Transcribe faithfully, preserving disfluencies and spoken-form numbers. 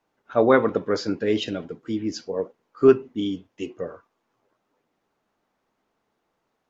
However, the presentation of the previous work could be deeper.